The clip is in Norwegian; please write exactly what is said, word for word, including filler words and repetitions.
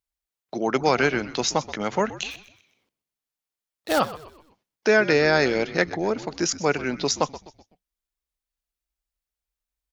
Går du bare rundt og snakker med folk? Ja, det er det jeg gjør. Jeg går faktisk bare rundt og snakker.